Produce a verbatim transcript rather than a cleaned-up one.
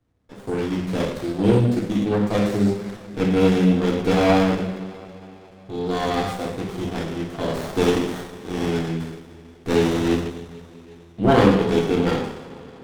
for you to have room to beat more Titans. And then McDowell lost, I think he had Utah State, and they won, but they did not